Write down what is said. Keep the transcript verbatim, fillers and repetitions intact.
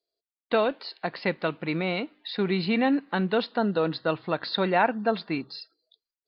Tots, excepte el primer, s'originen en dos tendons del flexor llarg dels dits.